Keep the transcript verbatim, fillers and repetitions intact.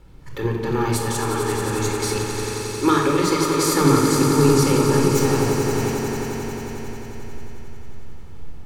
Tynyttä naista samannäköiseksi, mahdollisesti samaksi kuin se, jota itse ajattelee.